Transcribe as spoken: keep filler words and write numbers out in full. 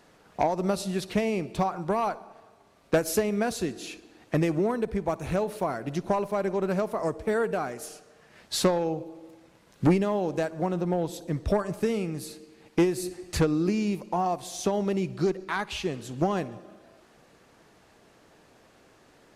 All the messengers came, taught, and brought that same message. And they warned the people about the hellfire. Did you qualify to go to the hellfire or paradise? So we know that one of the most important things is to leave off so many good actions. One,